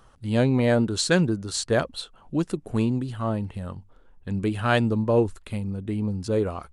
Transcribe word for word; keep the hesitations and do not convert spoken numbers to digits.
The young man descended the steps with the queen behind him, and behind them both came the demon Zadok.